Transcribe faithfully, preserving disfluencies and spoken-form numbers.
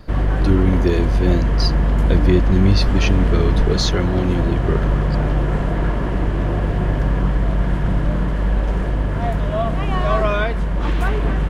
During the event, a Vietnamese fishing boat was ceremonially burned. Alright.